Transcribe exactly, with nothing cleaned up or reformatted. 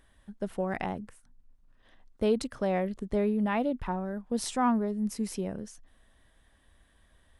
the four eggs. They declared that their united power was stronger than Soussieau's.